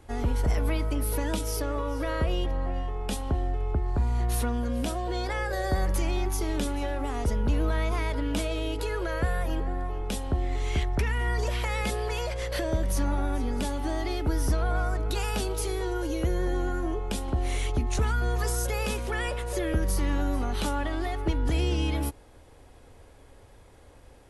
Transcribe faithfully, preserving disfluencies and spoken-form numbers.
Everything felt so right. From the moment I looked into your eyes, I knew I had to make you mine. Girl, you had me hooked on your love, but it was all a game to you. You drove a stake right through to my heart and left me bleeding.